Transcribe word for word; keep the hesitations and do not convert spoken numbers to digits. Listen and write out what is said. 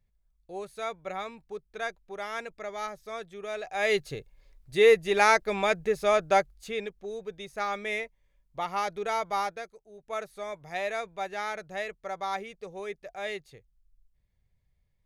ओसब ब्रह्मपुत्रक पुरान प्रवाहसँ जुड़ल अछि जे जिलाक मध्यसँ दक्षिण पूब दिशामे बहादुराबादक ऊपरसँ भैरब बजार धरि प्रवाहित होइत अछि।